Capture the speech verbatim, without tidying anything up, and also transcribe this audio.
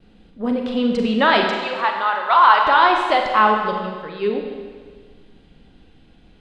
When it came to be night and you had not arrived, I set out looking for you.